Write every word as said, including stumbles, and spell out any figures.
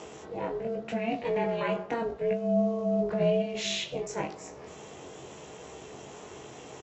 yeah, baby gray, and then lighter blue grayish insides.